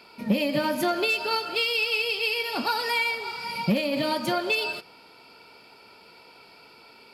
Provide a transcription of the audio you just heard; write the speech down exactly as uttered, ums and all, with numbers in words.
হে রজনী গভীর হলে হে রজনী